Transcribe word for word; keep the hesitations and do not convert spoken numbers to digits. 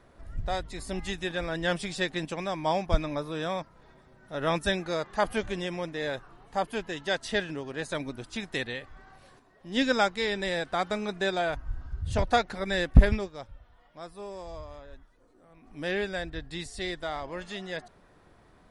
다 직심지들이나 냠식시킨 쪽나 마음 받는 거서요. 랑쟁가 탑주근이 뭔데 탑주때 이제 체르노 그랬던 것도 찍대래. 니글라게네 다른 건데라 쇼타크네 팸노가 맞아 메릴랜드 디씨다 버지니아